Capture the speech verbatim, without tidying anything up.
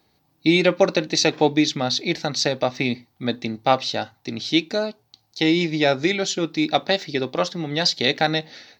Οι ρεπόρτερ της εκπομπής μας ήρθαν σε επαφή με την Πάπια την Χίκα και η ίδια δήλωσε ότι απέφυγε το πρόστιμο μιας και έκανε